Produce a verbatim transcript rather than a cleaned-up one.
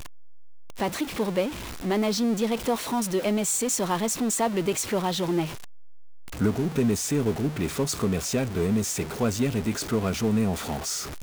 Patrick Pourbet, Managing Director France de M S C, sera responsable d'Explora Journée. Le groupe M S C regroupe les forces commerciales de M S C Croisière et d'Explora Journée en France.